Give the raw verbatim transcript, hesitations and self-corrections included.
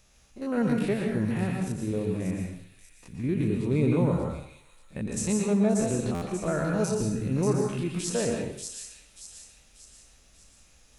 Leonardo character inhabits the old man, the beauty of Leonora, and a singular method adopted by her husband in order to keep her safe.